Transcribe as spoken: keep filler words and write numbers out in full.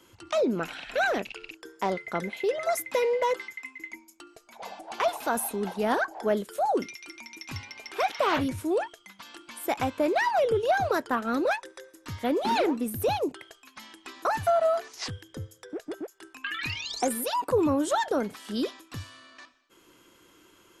المحار، القمح المستنبت، الفاصوليا والفول. هل تعرفون؟ سأتناول اليوم طعاماً غنياً بالزنك. انظروا، الزنك موجود في